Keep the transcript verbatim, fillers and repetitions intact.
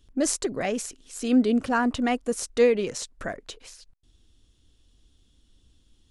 Mister Gracie seemed inclined to make the sturdiest protest.